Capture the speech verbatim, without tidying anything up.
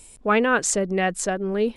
Why not? Said Ned suddenly.